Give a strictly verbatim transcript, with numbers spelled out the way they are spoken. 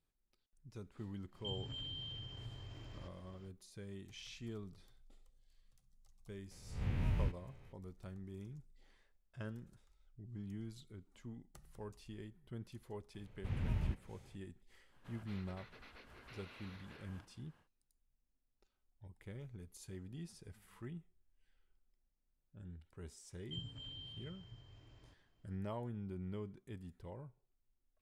that we will call, uh, let's say, shield base color for the time being, and we will use a two forty-eight, twenty forty-eight by twenty forty-eight U V map that will be empty. Okay, let's save this, F three, and press save here. And now in the node editor,